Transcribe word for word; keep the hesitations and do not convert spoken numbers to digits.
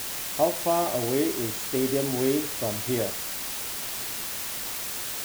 How far away is Stadium Way from here?